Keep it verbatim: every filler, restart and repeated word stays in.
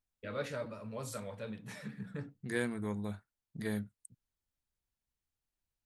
يا باشا بقى موزع معتمد. جامد والله. جامد.